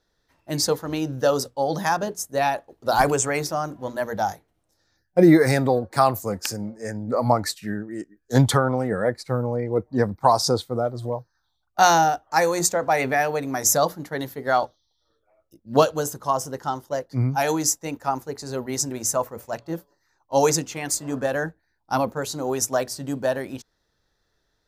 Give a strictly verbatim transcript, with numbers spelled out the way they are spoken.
And so for me, those old habits that, that I was raised on will never die. How do you handle conflicts in, in amongst your internally or externally? What, do you have a process for that as well? Uh, I always start by evaluating myself and trying to figure out what was the cause of the conflict. Mm-hmm. I always think conflict is a reason to be self-reflective, always a chance to do better. I'm a person who always likes to do better each